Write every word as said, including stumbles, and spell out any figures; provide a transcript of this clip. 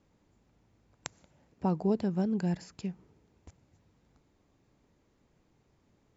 погода в ангарске